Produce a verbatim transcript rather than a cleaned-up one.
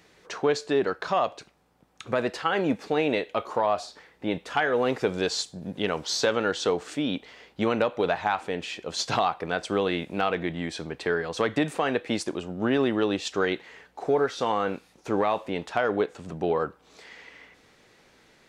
twisted or cupped, by the time you plane it across the entire length of this, you know, seven or so feet, you end up with a half inch of stock, and that's really not a good use of material. So I did find a piece that was really, really straight, quarter sawn throughout the entire width of the board.